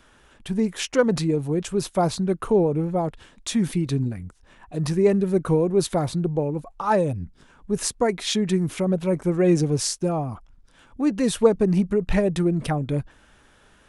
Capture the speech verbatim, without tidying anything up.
to the extremity of which was fastened a cord of about two feet in length, and to the end of the cord was fastened a ball of iron, with spikes shooting from it like the rays of a star. With this weapon he prepared to encounter,